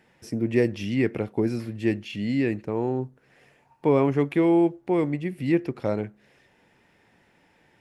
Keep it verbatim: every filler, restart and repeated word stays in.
assim, do dia a dia, pra coisas do dia a dia. Então, pô, é um jogo que eu, pô, eu me divirto, cara.